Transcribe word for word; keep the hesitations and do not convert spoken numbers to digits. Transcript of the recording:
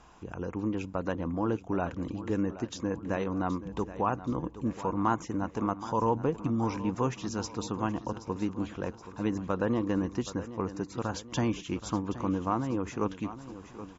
ale również badania molekularne i genetyczne dają nam dokładną informację na temat choroby i możliwości zastosowania odpowiednich leków. A więc badania genetyczne w Polsce coraz częściej są wykonywane i ośrodki